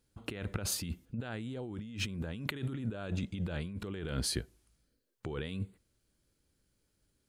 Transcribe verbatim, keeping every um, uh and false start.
quer para si. Daí a origem da incredulidade e da intolerância. Porém,